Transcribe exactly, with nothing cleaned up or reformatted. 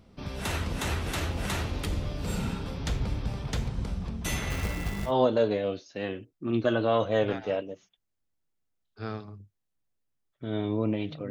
वो अलग है उससे, उनका लगाव है हाँ, विद्यालय से। हाँ। हाँ, वो नहीं छोड़